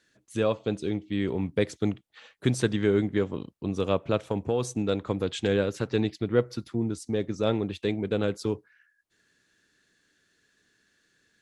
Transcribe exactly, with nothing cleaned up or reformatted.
sehr oft, wenn es irgendwie um Backspin-Künstler, die wir irgendwie auf unserer Plattform posten, dann kommt halt schnell, ja, es hat ja nichts mit Rap zu tun, das ist mehr Gesang. Und ich denke mir dann halt so,